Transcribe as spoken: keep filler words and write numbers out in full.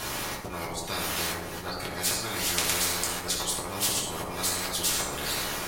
no obstante, las primeras religiones les mostraron sus formas en sus colores.